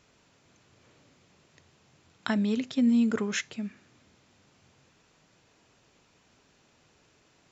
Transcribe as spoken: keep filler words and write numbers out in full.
амелькины игрушки